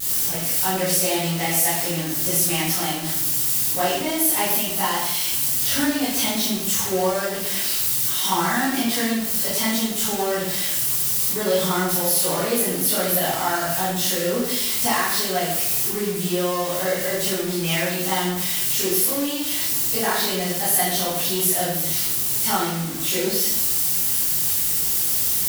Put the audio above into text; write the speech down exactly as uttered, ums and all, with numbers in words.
like understanding, dissecting, and dismantling whiteness. I think that turning attention toward harm and turning attention toward really harmful stories and stories that are untrue, to actually like reveal or, or to narrate them truthfully is actually an essential piece of telling truth.